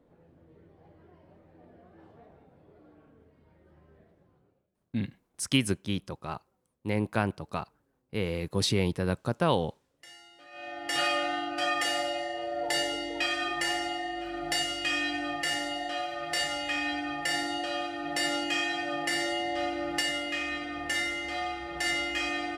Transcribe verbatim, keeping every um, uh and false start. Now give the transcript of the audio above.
うん、月々とか年間とか、えーご支援いただく方を